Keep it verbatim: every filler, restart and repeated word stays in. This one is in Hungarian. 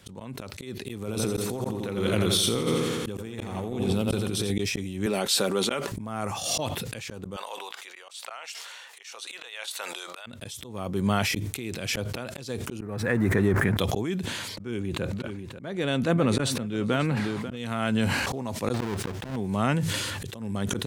Tehát két évvel ezelőtt fordult elő először, hogy a dupla vé há ó, az Nemzetközi Egészségügyi Világszervezet már hat esetben adott ki riasztást, és az idei esztendőben ez további másik két esettel, ezek közül az egyik egyébként a Covid, bővített. bővített. Megjelent ebben az esztendőben néhány hónappal ezelőtt a tanulmány, egy tanulmány